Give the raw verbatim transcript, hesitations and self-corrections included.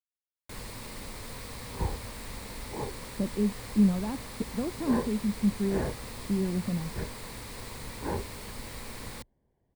But it's, you know, that's, those conversations can create fear within us.